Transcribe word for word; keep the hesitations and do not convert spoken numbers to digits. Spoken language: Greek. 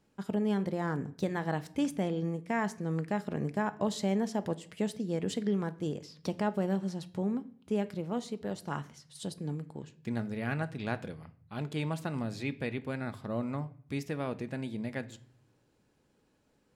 χρονή Ανδριάννα και να γραφτεί στα ελληνικά αστυνομικά χρονικά ως ένας από τους πιο στιγερούς εγκληματίες. Και κάπου εδώ θα σας πούμε τι ακριβώς είπε ο Στάθης στους αστυνομικούς. Την Ανδριάννα τη λάτρευα. Αν και ήμασταν μαζί περίπου έναν χρόνο, πίστευα ότι ήταν η γυναίκα της